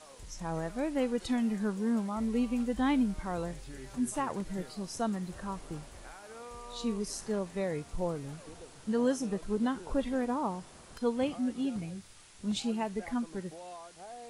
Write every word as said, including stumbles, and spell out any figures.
However, they returned to her room on leaving the dining parlor, and sat with her till summoned to coffee. She was still very poorly, and Elizabeth would not quit her at all till late in the evening, when she had the comfort of